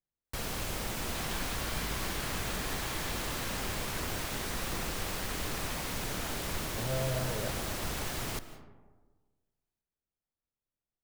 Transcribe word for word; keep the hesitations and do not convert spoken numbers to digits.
Äh, ja.